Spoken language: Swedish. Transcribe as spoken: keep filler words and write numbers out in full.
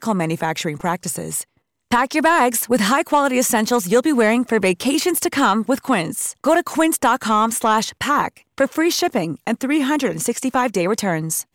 ethical manufacturing practices. Pack your bags with high-quality essentials you'll be wearing for vacations to come with Quince. Go to quince dot com slash pack for free shipping and three sixty-five day returns.